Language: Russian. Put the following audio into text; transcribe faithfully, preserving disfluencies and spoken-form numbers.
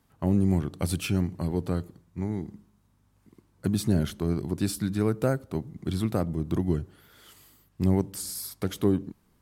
А он не может. А зачем? А вот так? Ну, объясняю, что вот если делать так, то результат будет другой. Ну вот, так что